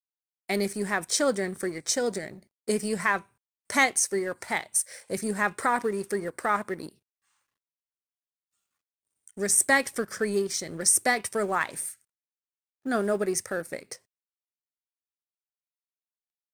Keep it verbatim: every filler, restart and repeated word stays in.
And if you have children, for your children. If you have pets, for your pets. If you have property, for your property. Respect for creation. Respect for life. No, nobody's perfect.